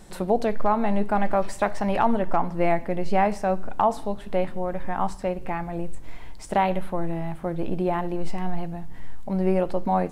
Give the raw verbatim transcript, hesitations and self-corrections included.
Het verbod er kwam en nu kan ik ook straks aan die andere kant werken. Dus juist ook als volksvertegenwoordiger, als Tweede Kamerlid, strijden voor de, voor de idealen die we samen hebben om de wereld wat mooier